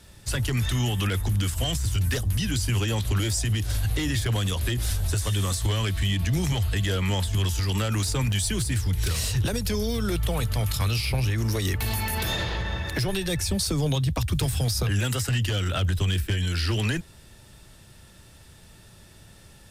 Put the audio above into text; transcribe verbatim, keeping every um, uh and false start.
Cinquième tour de la Coupe de France, c'est ce derby de Sévrier entre le F C B et les Chamois-Niortais. Ça sera demain soir et puis du mouvement également à suivre dans ce journal au sein du C O C Foot. La météo, le temps est en train de changer, vous le voyez. Journée d'action ce vendredi partout en France. L'intersyndicale appelait en effet à une journée